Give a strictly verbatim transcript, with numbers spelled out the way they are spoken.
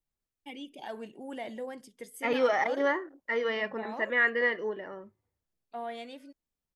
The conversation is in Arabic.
هريكة او الاولى اللي هو انت بترسمي ايوه على الارض ايوه ايوه، يا كنا بتاعه. بنسميها عندنا الاولى اه. اه يعني في